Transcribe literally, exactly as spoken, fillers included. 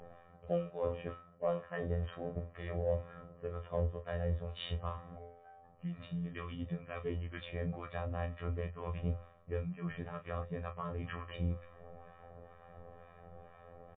通过去观看演出，给我这个创作带来一种启发。近期刘毅正在为一个全国展览准备作品，仍旧是他表现的芭蕾主题。